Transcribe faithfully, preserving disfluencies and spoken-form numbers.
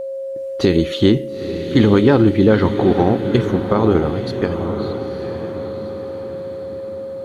Terrifiés, ils regardent le village en courant et font part de leur expérience.